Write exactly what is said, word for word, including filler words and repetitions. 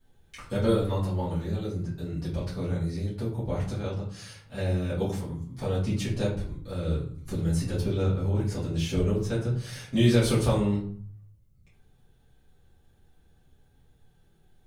We hebben een aantal maanden geleden al een, een debat georganiseerd, ook op Artevelde. Uh, ook van, vanuit TeacherTap, uh, voor de mensen die dat willen horen, ik zal het in de show notes zetten. Nu is er een soort van